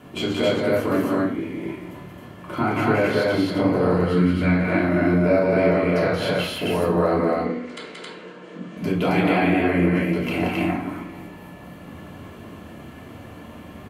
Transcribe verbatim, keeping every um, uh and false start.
Just got different contrasting colors and, and that will be a test for uh, the dynamic of the camera.